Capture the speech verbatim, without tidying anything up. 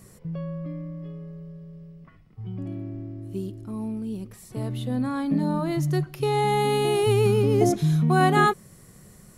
The only exception I know is the case when I'm